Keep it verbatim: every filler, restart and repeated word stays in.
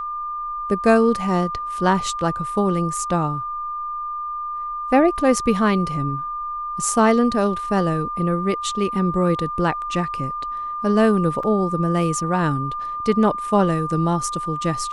The gold head flashed like a falling star. Very close behind him, a silent old fellow in a richly embroidered black jacket, alone of all the Malays around, did not follow the masterful gesture.